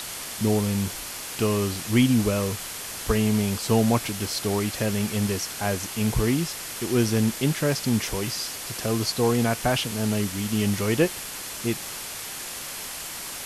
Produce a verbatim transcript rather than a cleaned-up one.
Nolan does really well framing so much of the storytelling in this as inquiries. It was an interesting choice to tell the story in that fashion, and I really enjoyed it. It